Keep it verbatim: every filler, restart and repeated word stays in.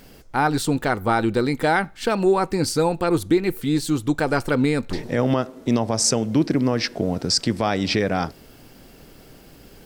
Alisson Carvalho de Alencar chamou a atenção para os benefícios do cadastramento. É uma inovação do Tribunal de Contas que vai gerar